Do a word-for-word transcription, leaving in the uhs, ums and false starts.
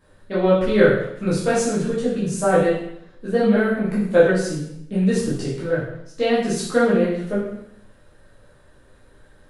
It will appear from the specimens which have been cited that the American Confederacy, in this particular, stands discriminated from